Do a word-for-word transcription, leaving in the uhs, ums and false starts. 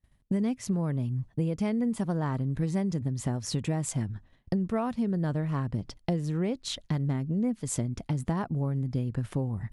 The next morning, the attendants of Aladdin presented themselves to dress him, and brought him another habit, as rich and magnificent as that worn the day before.